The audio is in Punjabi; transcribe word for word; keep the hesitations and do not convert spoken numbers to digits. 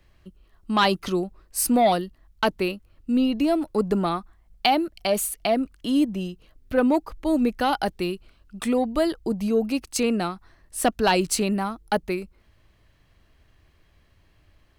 ਮਾਈਕਰੋ, ਸਮਾਲ ਅਤੇ medium ਉੱਦਮਾਂ M S M E ਦੀ ਪ੍ਰਮੁੱਖ ਭੂਮਿਕਾ ਅਤੇ ਗਲੋਬਲ ਉਦਯੋਗਿਕ ਚੇਨਾਂ, ਸਪਲਾਈ ਚੇਨਾਂ ਅਤੇ